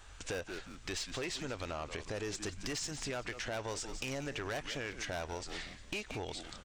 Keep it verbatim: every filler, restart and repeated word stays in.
the displacement of an object, that is, the distance the object travels and the direction it travels, equals